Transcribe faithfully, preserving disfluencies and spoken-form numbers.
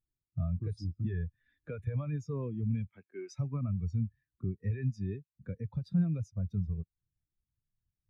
아, 그렇습니까? 예, 그러니까 대만에서 요번에 그 사고가 난 것은 그 엘엔지, 그러니까 액화 천연가스 발전소